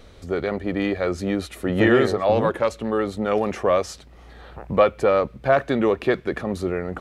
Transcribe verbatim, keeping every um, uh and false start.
that M P D has used for years, for years. and all mm-hmm. of our customers know and trust, but uh, packed into a kit that comes with an